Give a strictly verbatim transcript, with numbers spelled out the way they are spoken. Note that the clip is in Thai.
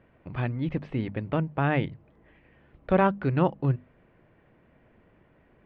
สองพันยี่สิบสี่ เป็นต้นไปโทรักุโนะอุน